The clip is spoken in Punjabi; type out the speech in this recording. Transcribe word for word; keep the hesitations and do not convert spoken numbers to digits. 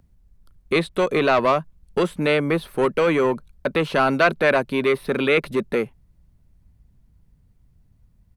ਇਸ ਤੋਂ ਇਲਾਵਾ, ਉਸ ਨੇ ਮਿਸ ਫੋਟੋ ਯੋਗ ਅਤੇ ਸ਼ਾਨਦਾਰ ਤੈਰਾਕੀ ਦੇ ਸਿਰਲੇਖ ਜਿੱਤੇ।